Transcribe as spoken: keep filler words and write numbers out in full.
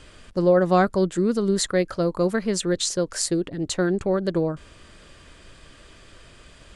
The Lord of Arkle drew the loose grey cloak over his rich silk suit and turned toward the door.